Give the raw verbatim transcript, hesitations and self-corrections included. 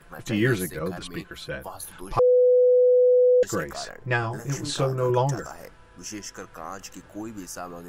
A few years ago, the speaker said, disgrace. Now, it was so no longer.